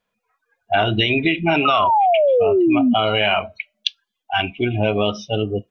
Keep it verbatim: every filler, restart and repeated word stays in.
As the Englishman now, Fatima arrived and filled her vessel with